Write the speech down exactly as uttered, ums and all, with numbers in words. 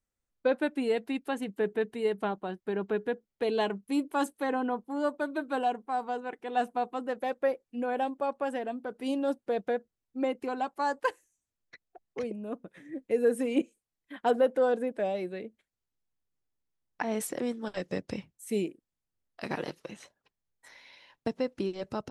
Pepe pide pipas y Pepe pide papas, pero Pepe pelar pipas, pero no pudo Pepe pelar papas porque las papas de Pepe no eran papas, eran pepinos. Pepe metió la pata. Uy, no, eso sí. Hazle tu a ver si te dice. A ese mismo de Pepe. Sí. Hágale pues. Pepe pide papas